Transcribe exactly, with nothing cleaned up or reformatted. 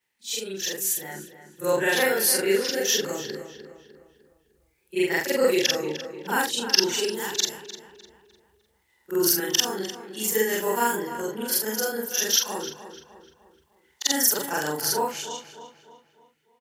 Śni przed snem, wyobrażając sobie różne przygody. Jednak tego wieczoru Marcin czuł się inaczej. Był zmęczony i zdenerwowany po dniu spędzonym w przedszkolu. Często wpadał w złość